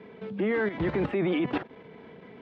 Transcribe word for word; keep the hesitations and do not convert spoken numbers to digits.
Here you can see the